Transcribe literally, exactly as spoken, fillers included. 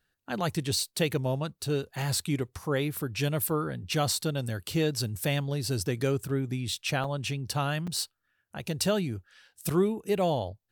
I'd like to just take a moment to ask you to pray for Jennifer and Justin and their kids and families as they go through these challenging times. I can tell you, through it all,